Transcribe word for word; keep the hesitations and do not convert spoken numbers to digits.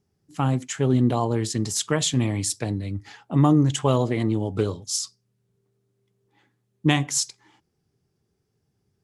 five trillion dollars in discretionary spending among the twelve annual bills. Next,